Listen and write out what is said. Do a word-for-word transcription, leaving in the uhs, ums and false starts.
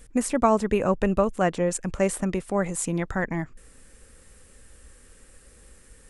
Mister Balderby opened both ledgers and placed them before his senior partner.